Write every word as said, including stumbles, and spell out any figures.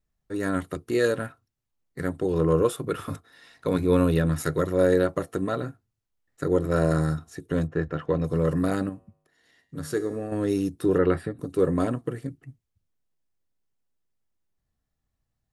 habían hartas piedras, era un poco doloroso, pero como que uno ya no se acuerda de las partes malas, se acuerda simplemente de estar jugando con los hermanos. No sé cómo, y tu relación con tus hermanos, por ejemplo.